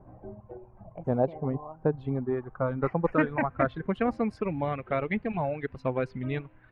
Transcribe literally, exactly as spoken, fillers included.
É geneticamente, tadinho dele, cara. Ainda estão botando ele numa caixa. Ele continua sendo ser humano, cara. Alguém tem uma O N G pra salvar esse menino?